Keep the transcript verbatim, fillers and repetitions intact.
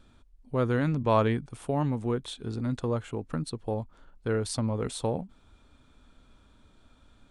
whether in the body, the form of which is an intellectual principle, there is some other soul?